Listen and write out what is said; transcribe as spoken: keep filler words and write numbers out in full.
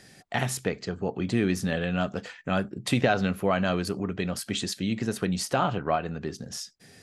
aspect of what we do, isn't it? And uh, you know, two thousand four, I know, is it would have been auspicious for you because that's when you started, right, in the business.